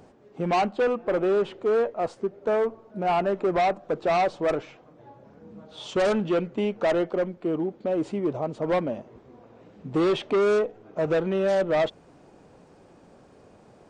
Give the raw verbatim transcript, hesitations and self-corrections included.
हिमाचल प्रदेश के अस्तित्व में आने के बाद पचास वर्ष स्वर्ण जयंती कार्यक्रम के रूप में इसी विधानसभा में देश के आदरणीय राष्ट्र